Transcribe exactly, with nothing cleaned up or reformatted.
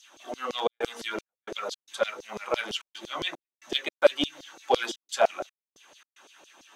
uno no va a mencionar para escuchar una radio exclusivamente, ya que allí puede escucharla.